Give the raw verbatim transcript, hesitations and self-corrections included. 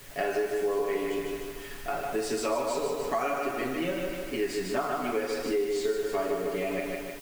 as a flow agent. Uh, this is also a product of India. It is not U S D A certified organic.